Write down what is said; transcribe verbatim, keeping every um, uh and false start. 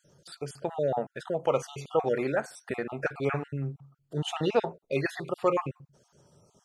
es como, es como por así decirlo, gorilas, que nunca tuvieron un, un sonido. Ellos siempre fueron